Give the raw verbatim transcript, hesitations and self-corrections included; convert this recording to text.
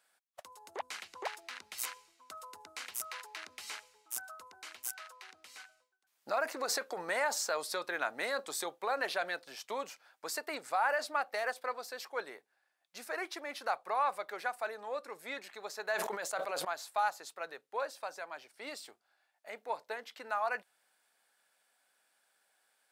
Na hora que você começa o seu treinamento, o seu planejamento de estudos, você tem várias matérias para você escolher. Diferentemente da prova, que eu já falei no outro vídeo que você deve começar pelas mais fáceis para depois fazer a mais difícil, é importante que na hora de